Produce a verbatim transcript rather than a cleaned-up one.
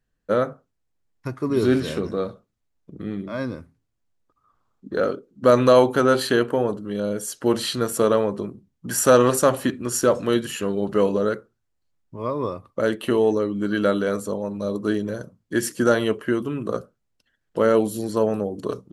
Ha? Güzel Takılıyoruz iş o yani. da. Hmm. Aynen. Ya ben daha o kadar şey yapamadım ya. Spor işine saramadım. Bir sarılırsam fitness yapmayı düşünüyorum hobi olarak. Valla. Belki o olabilir ilerleyen zamanlarda yine. Eskiden yapıyordum da bayağı uzun zaman oldu.